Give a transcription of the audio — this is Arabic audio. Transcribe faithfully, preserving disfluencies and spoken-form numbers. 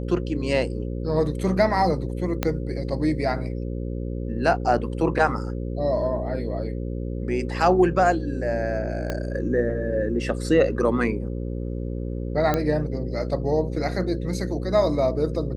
دكتور كيميائي. هو دكتور جامعة ولا دكتور طب طبيب يعني؟ لا دكتور جامعة. اه اه ايوه ايوه. بيتحول بقى ل... ل... لشخصية إجرامية. بان عليه جامد. طب هو في الآخر بيتمسك وكده ولا بيفضل